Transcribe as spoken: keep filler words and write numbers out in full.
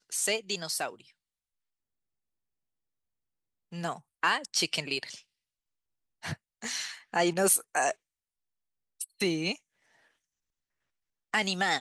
C, dinosaurio. No. A, Chicken Little. Ahí nos... ah, sí. Animal.